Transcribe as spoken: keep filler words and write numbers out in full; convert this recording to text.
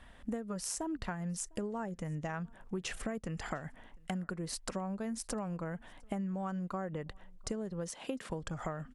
There was sometimes a light in them which frightened her, and grew stronger and stronger and more unguarded, till it was hateful to her.